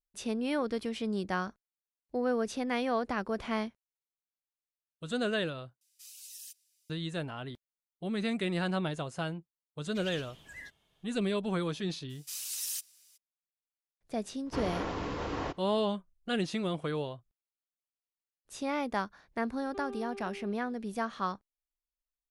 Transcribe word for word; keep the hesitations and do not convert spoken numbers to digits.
前女友的就是你的，我为我前男友打过胎。我真的累了，的意义在哪里？我每天给你和他买早餐，我真的累了，你怎么又不回我讯息？在亲嘴。哦，那你亲完回我。亲爱的，男朋友到底要找什么样的比较好？